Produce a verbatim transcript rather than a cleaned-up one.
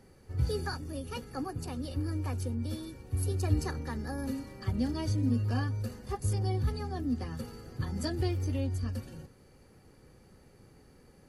Hy vọng quý khách có một trải nghiệm hơn cả chuyến đi. Xin trân trọng cảm ơn. 안녕하십니까? 탑승을 환영합니다. 안전벨트를 착용.